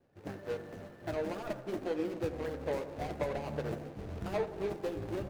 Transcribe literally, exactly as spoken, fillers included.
And a lot of people need this resource at Boat Outfitters. How do they get